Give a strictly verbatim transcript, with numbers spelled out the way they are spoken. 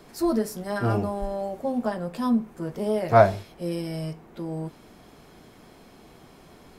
そうですね、うん、あの今回のキャンプで、はい、えー、っと